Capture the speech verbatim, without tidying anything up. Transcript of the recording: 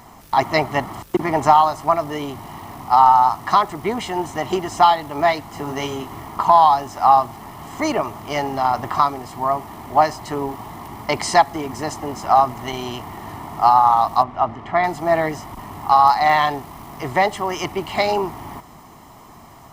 I think that Felipe Gonzalez, one of the uh, contributions that he decided to make to the cause of freedom in uh, the communist world was to accept the existence of the, uh, of, of the transmitters, uh, and eventually it became